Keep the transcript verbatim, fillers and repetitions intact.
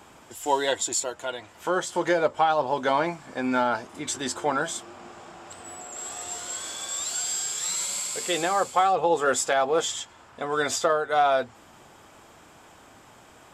before we actually start cutting? First, we'll get a pilot hole going in uh, each of these corners. Okay, now our pilot holes are established, and we're going to start uh,